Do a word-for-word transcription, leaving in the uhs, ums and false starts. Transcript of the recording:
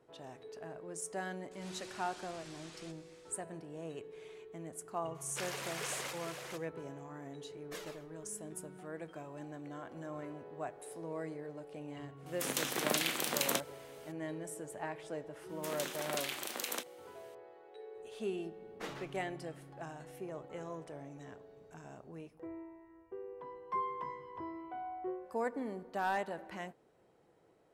project uh, was done in Chicago in nineteen seventy-eight, and it's called Circus or Caribbean Orange. You get a real sense of vertigo in them, not knowing what floor you're looking at. This is one floor, and then this is actually the floor above. He began to uh, feel ill during that uh, week. Gordon died of pancreatitis.